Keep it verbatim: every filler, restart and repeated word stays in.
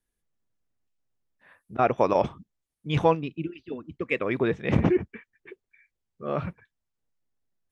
なるほど。日本にいる以上言っとけということですね。あ